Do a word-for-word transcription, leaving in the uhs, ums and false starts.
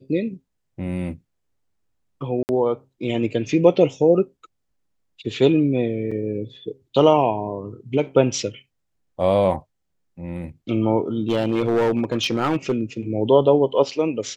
اتنين. امم. هو يعني كان في بطل خارق في فيلم آه، في- طلع بلاك بانثر. اه. امم. المو... يعني هو ما كانش معاهم في في الموضوع دوت اصلا، بس